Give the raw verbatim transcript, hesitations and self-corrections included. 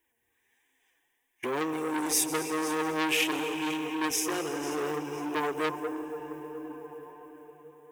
اسمت شمس سرم باده